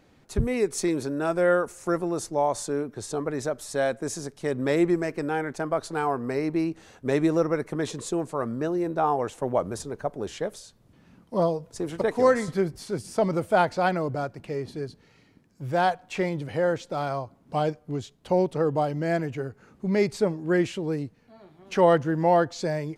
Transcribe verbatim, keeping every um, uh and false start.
To me, it seems another frivolous lawsuit because somebody's upset. This is a kid maybe making nine or ten bucks an hour, maybe, maybe a little bit of commission, suing for a million dollars for what, missing a couple of shifts? Well, seems ridiculous. According to some of the facts I know about the case is that change of hairstyle by, was told to her by a manager who made some racially mm-hmm. charged remarks saying